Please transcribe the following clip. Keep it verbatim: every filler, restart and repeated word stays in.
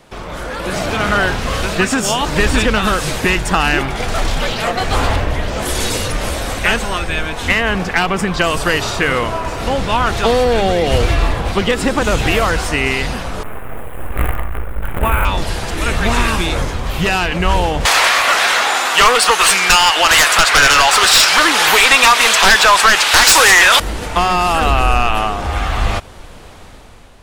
This is gonna hurt. This, this is this is gonna hurt big time. That's and, a lot of damage. And Abba's in Jealous Rage too. Full bar. Oh, but gets hit by the B R C. Wow, what a crazy wow. beat. Yeah, no. Yoruspil does not want to get touched by that at all, so it's just really waiting out the entire Jealous Rage. Actually, uh.